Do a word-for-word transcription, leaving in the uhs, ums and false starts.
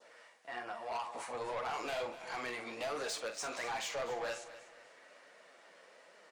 and uh, walk before the Lord. I don't know how many of you know this, but it's something I struggle with